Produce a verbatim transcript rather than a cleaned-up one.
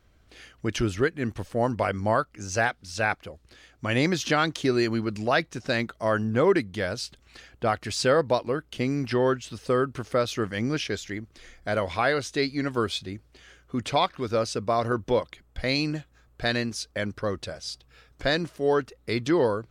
which was written and performed by Mark Zap Zaptel. My name is John Keeley, and we would like to thank our noted guest, Doctor Sarah Butler, King George the Third Professor of English History at Ohio State University, who talked with us about her book, Pain, Penance, and Protest, Peine Forte et Dure,